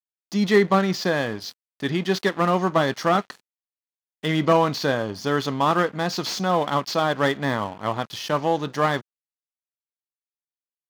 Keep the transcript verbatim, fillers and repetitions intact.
D J Bunny says, did he just get run over by a truck? Amy Bowen says, there is a moderate mess of snow outside right now. I'll have to shovel the driveway.